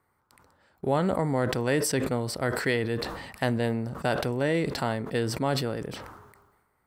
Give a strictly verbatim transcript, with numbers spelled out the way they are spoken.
One or more delayed signals are created, and then that delay time is modulated.